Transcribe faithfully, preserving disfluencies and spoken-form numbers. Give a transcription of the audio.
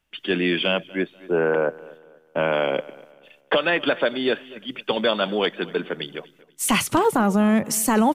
puis que les gens puissent euh, euh, connaître la famille Ostigi puis tomber en amour avec cette belle famille-là. Ça se passe dans un salon